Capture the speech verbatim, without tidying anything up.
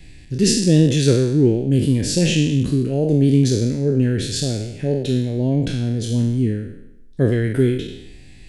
The disadvantages of a rule making a session include all the meetings of an ordinary society held during a long time as one year are very great.